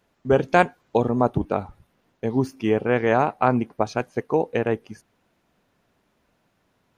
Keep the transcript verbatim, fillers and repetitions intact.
Bertan hormatuta, eguzki erregea handik pasatzeko eraiki zuten.